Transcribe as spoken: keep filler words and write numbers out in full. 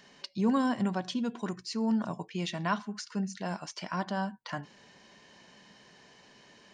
Junge, innovative Produktionen europäischer Nachwuchskünstler aus Theater, Tanz